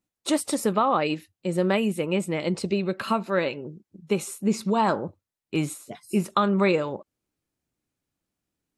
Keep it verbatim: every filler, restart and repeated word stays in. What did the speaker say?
just to survive is amazing, isn't it? And to be recovering this this well is yes. is unreal.